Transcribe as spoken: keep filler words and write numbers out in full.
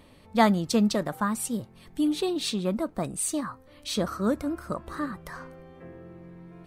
让你真正的发现并认识人的本相是何等可怕的。